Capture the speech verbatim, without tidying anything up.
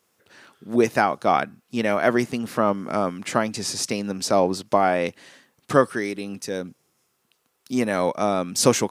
without God. You know, everything from um, trying to sustain themselves by procreating to, you know, um, social